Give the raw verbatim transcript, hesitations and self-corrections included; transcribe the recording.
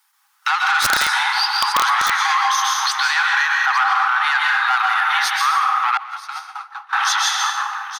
D'altres estilis, com els visigots, posteriorment abandonarien l'arrianisme per abraçar el catolicisme.